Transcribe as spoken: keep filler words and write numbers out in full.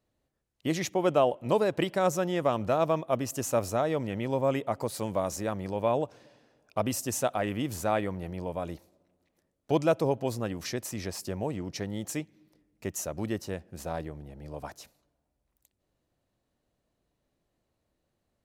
Ježiš povedal, nové prikázanie vám dávam, aby ste sa vzájomne milovali, ako som vás ja miloval, aby ste sa aj vy vzájomne milovali. Podľa toho poznajú všetci, že ste moji učeníci, keď sa budete vzájomne milovať.